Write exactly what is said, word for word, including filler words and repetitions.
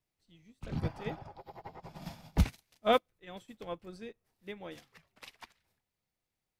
juste à côté. Hop, et ensuite on va poser les moyens.